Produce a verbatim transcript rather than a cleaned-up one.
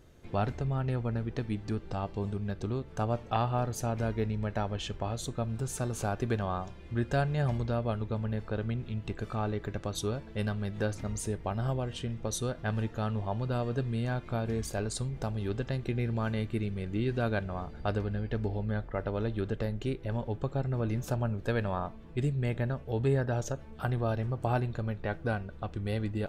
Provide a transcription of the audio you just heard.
වර්තමානය වන විට විද්‍යුත් තාපවුඳුන් ඇතුළු තවත් ආහාර සාදා ගැනීමට අවශ්‍ය පහසුකම්ද සලසා තිබෙනවා. බ්‍රිතාන්‍ය හමුදාව අනුගමනය කරමින් ඉන් ටික කාලයකට පසුව එනම් එක්දාස් නවසිය පනහ වර්ෂයෙන් පසුව ඇමරිකානු හමුදාවද මේ ආකාරයේ සැලසුම් තම යුද ටැංකි නිර්මාණය කිරීමේදී යොදා ගන්නවා. අද වන විට බොහෝමයක් රටවල යුද ටැංකි එම උපකරණ වලින් සමන්විත වෙනවා. ඉතින් මේ ගැන ඔබේ අදහසත් අනිවාර්යයෙන්ම පහලින් කමෙන්ට් එකක් දාන්න. අපි මේ විදිය